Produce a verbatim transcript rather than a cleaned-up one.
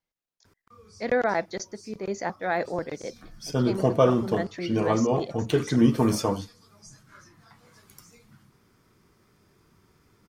Ça ne prend pas longtemps, généralement en quelques minutes on est servi.